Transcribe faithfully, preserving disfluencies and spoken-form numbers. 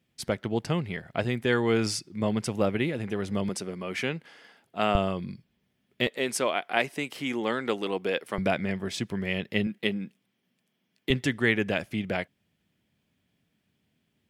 respectable tone here. I think there was moments of levity. I think there was moments of emotion. Um, and, and so I, I think he learned a little bit from Batman versus Superman and, and integrated that feedback.